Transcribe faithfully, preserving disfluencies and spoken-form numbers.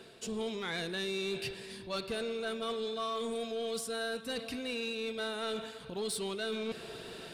هم عليك وكلم الله موسى تكليما رسلا